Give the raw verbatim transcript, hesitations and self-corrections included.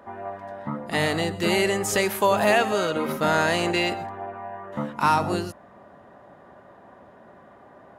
and it didn't take forever to find it. I was